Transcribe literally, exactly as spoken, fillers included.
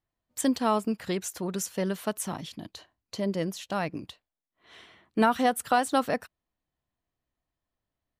siebzehntausend Krebstodesfälle verzeichnet, Tendenz steigend. Nach Herz-Kreislauf-Erkrankungen